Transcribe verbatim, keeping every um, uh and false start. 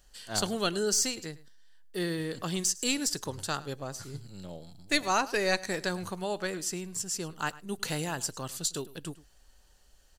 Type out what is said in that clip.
Ja. Så hun var nede og se det. Øh, og hendes eneste kommentar, vil jeg bare sige, no. det var, da, jeg, da hun kom over bag ved scenen, så siger hun, ej, nu kan jeg altså godt forstå, at du